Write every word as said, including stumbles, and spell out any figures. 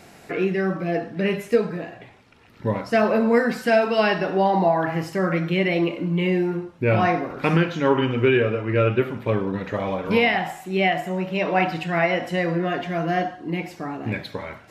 either, but but it's still good. Right. So, and we're so glad that Walmart has started getting new yeah. flavors. I mentioned earlier in the video that we got a different flavor we're going to try later yes, on. Yes, yes, and we can't wait to try it too. We might try that next Friday. Next Friday.